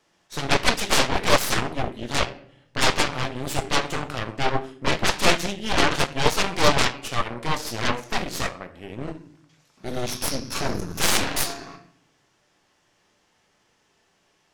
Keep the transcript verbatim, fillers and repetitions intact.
成为经济产业的少有議題。拜登喺演說當中強調，美國制止伊朗核野心嘅立場嘅時候非常明顯。It is to prove